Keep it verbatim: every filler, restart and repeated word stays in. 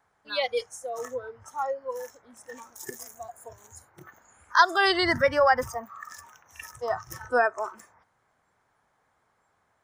No. Yeah, it's so um, Tyler is going to have to do that for us. I'm going to do the video editing. Yeah, for everyone.